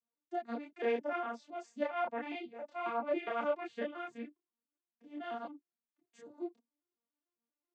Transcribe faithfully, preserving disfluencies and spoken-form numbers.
स्वस्यापणे यथा वै पश्यन्ति